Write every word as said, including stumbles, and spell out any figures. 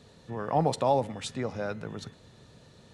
where almost all of them were steelhead. There was a